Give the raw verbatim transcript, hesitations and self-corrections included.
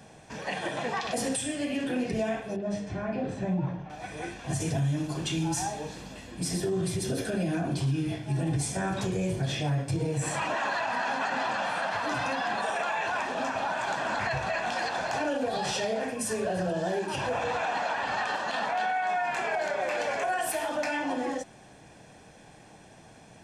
Is it true that you're going to be acting in this target thing? I said, I am, Uncle James. He says, oh, he says, what's going to happen to you? You're going to be stabbed to death or shagged to death? I don't give a shit, I can say whatever I like. Well, that's it, I'll be around in a minute.